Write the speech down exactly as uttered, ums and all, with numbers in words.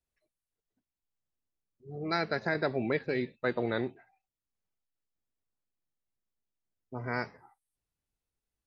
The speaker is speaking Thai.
น่าจะใช่แต่ผมไม่เคยไปตรงนั้นนะฮะ